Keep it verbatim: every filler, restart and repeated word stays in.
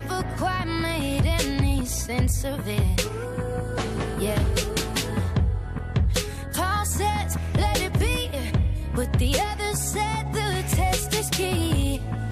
Never quite made any sense of it. Yeah. Paul says, let it be, but the other said the test is key.